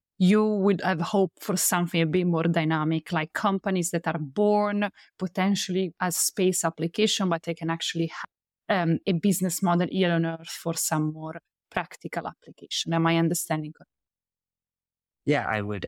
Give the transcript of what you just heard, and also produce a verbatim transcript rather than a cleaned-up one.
you would have hoped for something a bit more dynamic, like companies that are born potentially as space application, but they can actually have um, a business model here on Earth for some more practical application. Am I understanding correctly? Yeah, I would